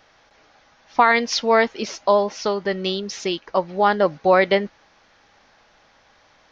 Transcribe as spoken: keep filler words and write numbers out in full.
Farnsworth is also the namesake of one of Borden